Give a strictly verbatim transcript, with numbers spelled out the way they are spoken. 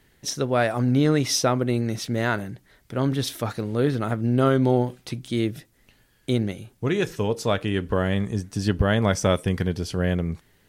It's the way I'm nearly summiting this mountain, but I'm just fucking losing. I have no more to give in me. What are your thoughts like? Are your brain is does your brain like start thinking of just random